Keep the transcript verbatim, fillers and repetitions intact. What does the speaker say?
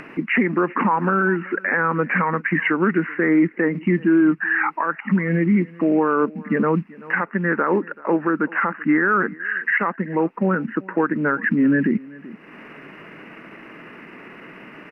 Chamber of Commerce and the town of Peace River to say thank you to our community for, you know, toughing it out over the tough year and shopping local and supporting their community.